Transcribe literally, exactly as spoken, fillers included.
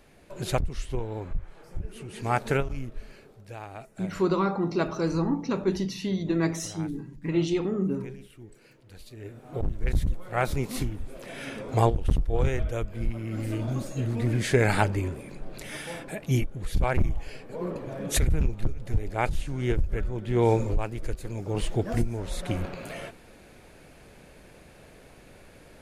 Il faudra qu'on te la présente, la petite fille de Maxime. Elle est gironde. I u stvari crvenu delegaciju je predvodio vladika Crnogorsko-primorski